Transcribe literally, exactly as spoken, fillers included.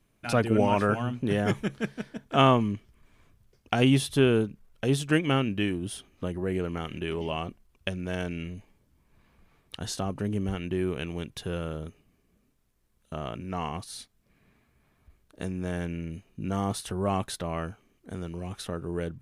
Not it's like water. Yeah. um, I used to I used to drink Mountain Dews, like regular Mountain Dew, a lot, and then I stopped drinking Mountain Dew and went to uh, N O S, and then N O S to Rockstar, and then Rockstar to Red